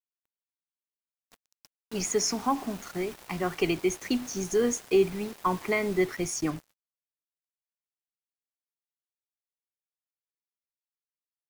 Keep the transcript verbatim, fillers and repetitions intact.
Ils se sont rencontrés alors qu'elle était stripteaseuse et lui en pleine dépression.